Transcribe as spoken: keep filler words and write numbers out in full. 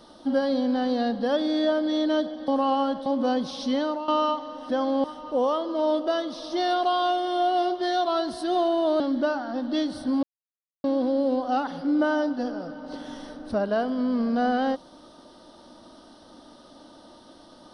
بين يدي من التوراة مبشرا ومبشرا برسول بعد اسمه أحمد فلما